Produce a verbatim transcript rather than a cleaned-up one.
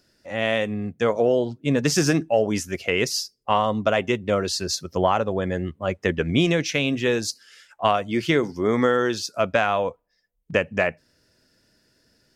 And they're all, you know, this isn't always the case. Um, but I did notice this with a lot of the women, like their demeanor changes. Uh, you hear rumors about that, that